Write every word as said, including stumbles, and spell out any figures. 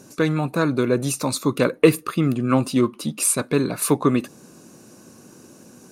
expérimentale de la distance focale f' d'une lentille optique s'appelle la focométrie.